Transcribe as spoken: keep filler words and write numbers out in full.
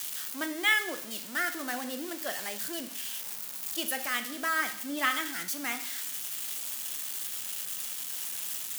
มันน่าหงุดหงิดมากรู้ไหมวันนี้ที่มันเกิดอะไรขึ้นกิจการที่บ้านมีร้านอาหารใช่ไหม